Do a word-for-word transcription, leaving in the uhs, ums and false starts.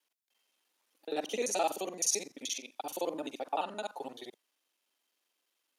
La chiesa ha forme semplici, a forma di capanna con